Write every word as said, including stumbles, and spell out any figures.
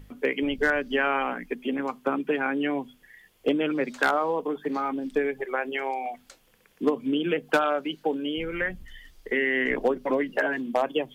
técnica ya que tiene bastantes años en el mercado, aproximadamente desde el año dos mil está disponible. Eh, hoy por hoy ya en varias